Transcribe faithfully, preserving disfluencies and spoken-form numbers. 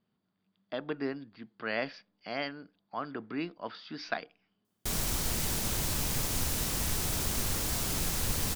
abandoned, depressed, and on the brink of suicide.